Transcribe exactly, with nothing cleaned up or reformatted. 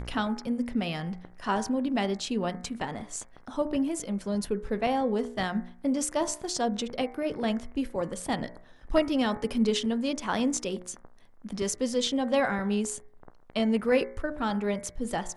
Count in the command, Cosimo de' Medici went to Venice, hoping his influence would prevail with them, and discussed the subject at great length before the Senate, pointing out the condition of the Italian states, the disposition of their armies, and the great preponderance possessed